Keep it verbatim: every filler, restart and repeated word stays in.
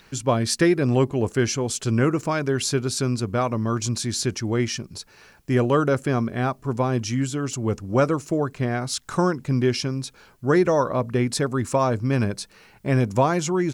used by state and local officials to notify their citizens about emergency situations. The Alert F M app provides users with weather forecasts, current conditions, radar updates every five minutes, and advisories